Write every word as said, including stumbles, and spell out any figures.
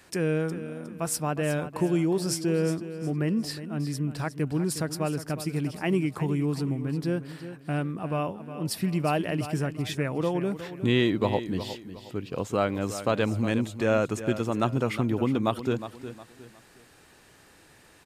Was war der kurioseste Moment an diesem Tag der Bundestagswahl? Es gab sicherlich einige kuriose Momente, ähm, aber uns fiel die Wahl ehrlich gesagt nicht schwer, oder Ole? Nee, überhaupt nicht, würde ich auch sagen. Also es war der Moment, der das Bild, das am Nachmittag schon die Runde machte,